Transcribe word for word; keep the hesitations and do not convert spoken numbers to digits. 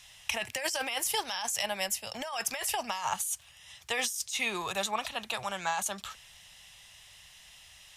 Can- there's a Mansfield, Mass, and a Mansfield... No, it's Mansfield, Mass. There's two. There's one in Connecticut, one in Mass. I'm... Pr-